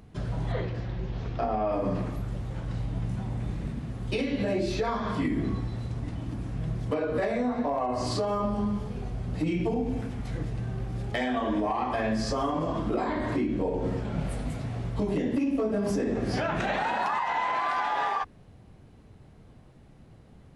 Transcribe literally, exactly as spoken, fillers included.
Uh, it may shock you, but there are some people and a lot and some black people who can think for themselves.